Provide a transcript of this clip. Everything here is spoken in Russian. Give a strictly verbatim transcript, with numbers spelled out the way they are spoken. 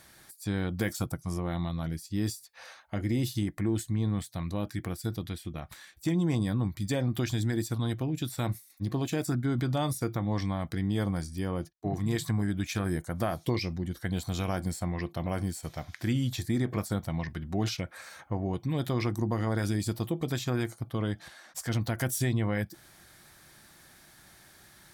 декса, так называемый анализ, есть огрехи плюс-минус там два-три процента туда-сюда. Тем не менее, ну, идеально точно измерить все равно не получится. Не получается биоимпеданс, это можно примерно сделать по внешнему виду человека. Да, тоже будет, конечно же, разница, может там разница там три-четыре процента, может быть больше. Вот. Но это уже, грубо говоря, зависит от опыта человека, который, скажем так, оценивает.